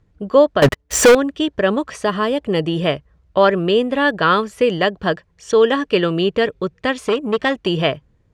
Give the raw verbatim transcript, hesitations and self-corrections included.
गोपद सोन की प्रमुख सहायक नदी है और मेंद्रा गाँव से लगभग सोलह किलोमीटर उत्तर से निकलती है।